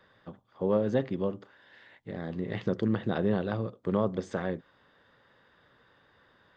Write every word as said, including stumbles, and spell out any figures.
طب هو ذكي برضه. يعني احنا طول ما احنا قاعدين على القهوة بنقعد بالساعات.